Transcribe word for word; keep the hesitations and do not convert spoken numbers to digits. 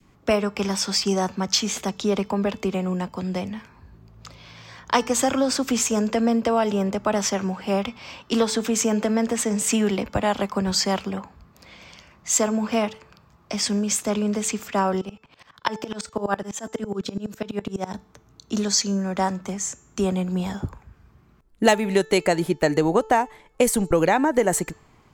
pero que la sociedad machista quiere convertir en una condena. Hay que ser lo suficientemente valiente para ser mujer y lo suficientemente sensible para reconocerlo. Ser mujer es un misterio indescifrable al que los cobardes atribuyen inferioridad y los ignorantes tienen miedo. La Biblioteca Digital de Bogotá es un programa de la Secretaría